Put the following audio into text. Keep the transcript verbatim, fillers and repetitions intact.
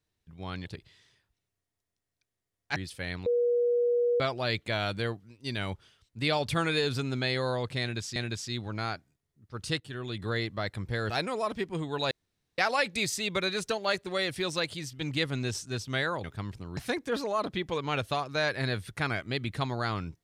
one. You take his family. About like uh, there, you know, the alternatives in the mayoral candidacy, candidacy were not particularly great by comparison. I know a lot of people who were like, yeah, I like D C, but I just don't like the way it feels like he's been given this this mayoral, you know, coming from the. I think there's a lot of people that might have thought that and have kind of maybe come around